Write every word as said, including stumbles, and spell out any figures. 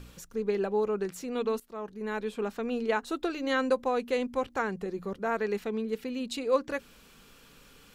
Scrive il lavoro del Sinodo straordinario sulla famiglia, sottolineando poi che è importante ricordare le famiglie felici, oltre